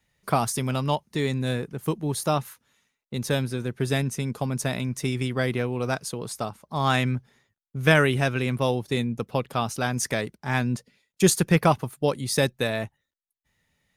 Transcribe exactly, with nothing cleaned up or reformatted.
casting, when I'm not doing the, the football stuff, in terms of the presenting, commentating, T V, radio, all of that sort of stuff, I'm very heavily involved in the podcast landscape. And just to pick up of what you said there,